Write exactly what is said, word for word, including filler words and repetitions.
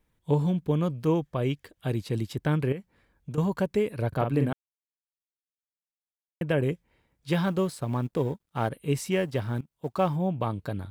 ᱚᱦᱳᱢ ᱯᱚᱱᱚᱛ ᱫᱚ ᱯᱟᱭᱤᱠ ᱟᱹᱨᱤᱪᱟᱹᱞᱤ ᱪᱮᱛᱟᱱ ᱨᱮ ᱫᱚᱦᱚ ᱠᱟᱛᱮ ᱨᱟᱠᱟᱵ ᱞᱮᱱᱟ ᱫᱟᱲᱮ, ᱡᱟᱦᱟᱸ ᱫᱚ ᱥᱟᱢᱚᱱᱛᱚ ᱟᱨ ᱮᱥᱤᱭᱟ ᱡᱟᱦᱟᱱ ᱚᱠᱟ ᱦᱚᱸ ᱵᱟᱝ ᱠᱟᱱᱟ ᱾